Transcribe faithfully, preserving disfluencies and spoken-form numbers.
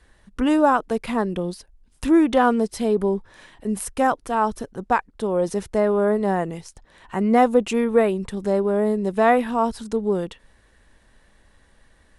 blew out the candles, threw down the table, and skelped out at the back door as if they were in earnest, and never drew rein till they were in the very heart of the wood.